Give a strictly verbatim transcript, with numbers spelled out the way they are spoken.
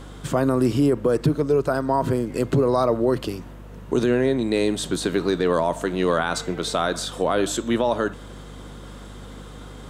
finally here, but it took a little time off and, and put a lot of work in. Were there any names specifically they were offering you or asking besides? We've all heard